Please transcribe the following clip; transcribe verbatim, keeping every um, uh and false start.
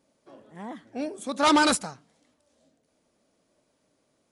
हूँ सुथरा मानस था।